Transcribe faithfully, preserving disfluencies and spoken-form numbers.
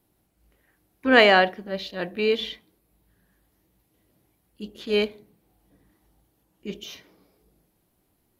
Buraya arkadaşlar bir iki üç